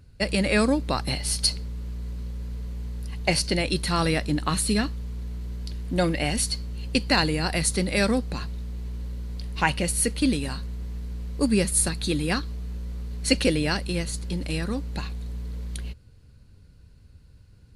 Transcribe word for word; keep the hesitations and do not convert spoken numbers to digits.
in Europa est. Est in Italia in Asia? Non est, Italia est in Europa. Haec est Sicilia. Ubi est Sicilia? Sicilia est in Europa.